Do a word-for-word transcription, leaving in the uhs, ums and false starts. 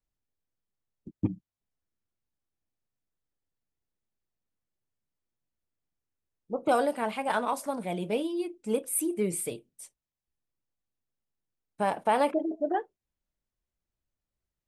بصي اقول لك على حاجه، انا اصلا غالبيه لبسي دريسات. ف... فانا كده كده.